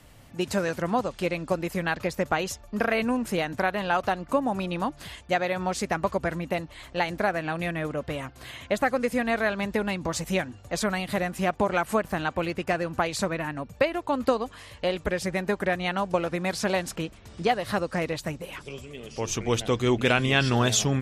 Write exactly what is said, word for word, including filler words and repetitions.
Dicho de otro modo, quieren condicionar que este país renuncie a entrar en la OTAN como mínimo. Ya veremos si tampoco permiten la entrada en la Unión Europea. Esta condición es realmente una imposición. Es una injerencia por la fuerza en la política de un país soberano. Pero con todo, el presidente ucraniano Volodymyr Zelensky ya ha dejado caer esta idea. Por supuesto que Ucrania no es un